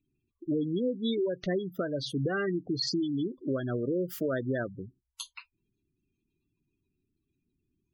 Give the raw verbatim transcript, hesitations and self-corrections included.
Wenyeji wa taifa la Sudani Kusini wana urefu wa ajabu.